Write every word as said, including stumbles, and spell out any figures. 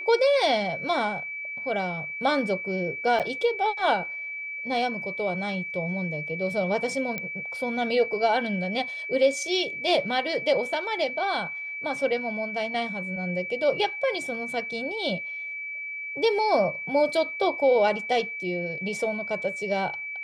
こで、まあ、ほら、満足がいけば、悩むことはないと思うんだけど、その私もそんな魅力があるんだね、嬉しいで、丸で収まれば、まあそれも問題ないはずなんだけど、やっぱりその先に、でももうちょっとこうありたいっていう理想の形が